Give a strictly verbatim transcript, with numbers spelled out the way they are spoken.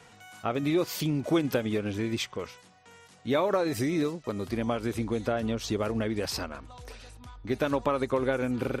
Ha vendido cincuenta millones de discos. Y ahora ha decidido, cuando tiene más de cincuenta años, llevar una vida sana. Guetta no para de colgar en